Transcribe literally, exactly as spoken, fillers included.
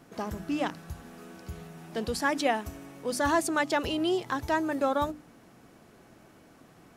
juta rupiah. Tentu saja, usaha semacam ini akan mendorong